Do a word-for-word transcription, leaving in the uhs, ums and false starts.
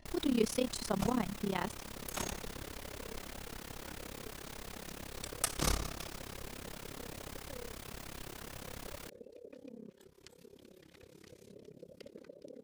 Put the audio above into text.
What do you say to someone? He asked.